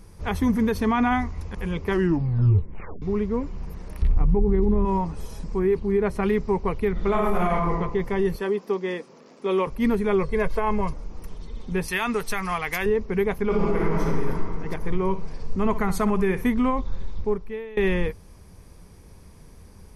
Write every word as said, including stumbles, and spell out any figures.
Ha sido un fin de semana en el que ha habido un público. A poco que uno pudiera salir por cualquier plaza, por cualquier calle, se ha visto que los lorquinos y las lorquinas estábamos deseando echarnos a la calle, pero hay que hacerlo con responsabilidad. Hay que hacerlo, no nos cansamos de decirlo, porque